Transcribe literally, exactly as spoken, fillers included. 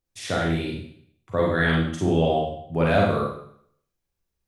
shiny program, tool, whatever.